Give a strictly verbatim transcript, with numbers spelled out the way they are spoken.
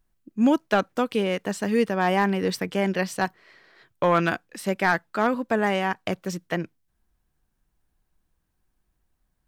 Mutta toki tässä hyytävää jännitystä genressä on sekä kauhupelejä että sitten